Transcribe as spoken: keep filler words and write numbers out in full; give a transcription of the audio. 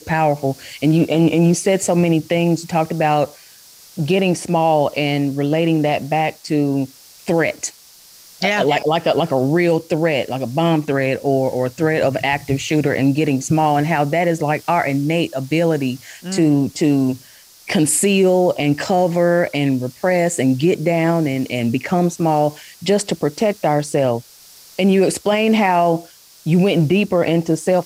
powerful. And you and, and you said so many things. You talked about getting small and relating that back to threat. Yeah. Uh, like like a like a real threat, like a bomb threat or or threat of an active shooter, and getting small, and how that is like our innate ability mm. to to conceal and cover and repress and get down and, and become small just to protect ourselves. And you explain how you went deeper into self